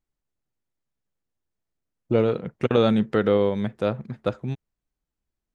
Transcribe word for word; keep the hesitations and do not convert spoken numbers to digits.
Claro, claro, Dani, pero me estás, me estás como